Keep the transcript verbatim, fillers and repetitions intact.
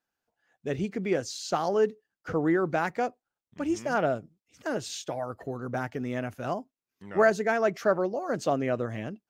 that he could be a solid career backup, but mm-hmm. he's not a he's not a star quarterback in the N F L. No. Whereas a guy like Trevor Lawrence, on the other hand,